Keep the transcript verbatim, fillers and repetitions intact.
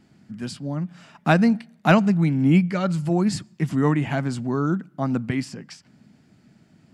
this one. I think I don't think we need God's voice if we already have his word on the basics.